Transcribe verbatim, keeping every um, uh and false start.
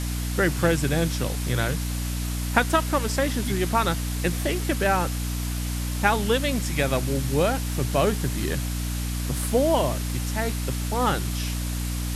very presidential, you know. Have tough conversations with your partner and think about how living together will work for both of you before you take the plunge